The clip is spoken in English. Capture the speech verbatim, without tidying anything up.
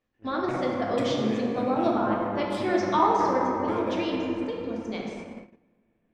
Mama says the ocean sings a lullaby that cures all sorts of bad dreams and sleeplessness.